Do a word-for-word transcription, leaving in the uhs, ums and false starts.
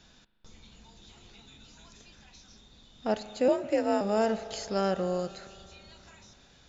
артем пивоваров кислород